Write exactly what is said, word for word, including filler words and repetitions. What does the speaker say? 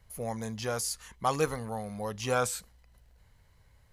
formed in just my living room or just